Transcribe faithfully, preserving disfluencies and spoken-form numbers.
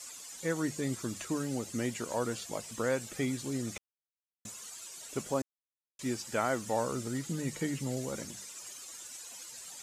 Everything from touring with major artists like Brad Paisley and to playing dive bars or even the occasional wedding.